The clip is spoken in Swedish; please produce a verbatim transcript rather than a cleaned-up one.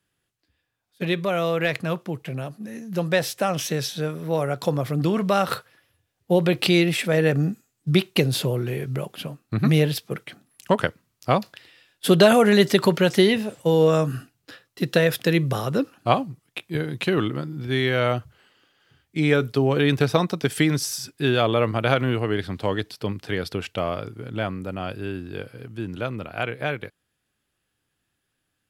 Så det är bara att räkna upp orterna. De bästa anses vara komma från Durbach, Oberkirch, vad är det? Bickensol är bra också. Mm-hmm. Meeresburg. Okej, okay. Ja. Så där har du lite kooperativ och titta efter i Baden. Ja, k- kul. Men det är då är det intressant att det finns i alla de här, det här nu har vi liksom tagit de tre största länderna i vinländerna. Är, är det